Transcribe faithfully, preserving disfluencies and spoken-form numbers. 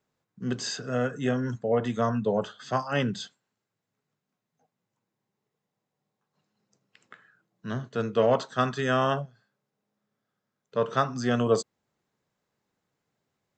mit, äh, ihrem Bräutigam dort vereint. Ne? Denn dort kannte ja dort kannten sie ja nur das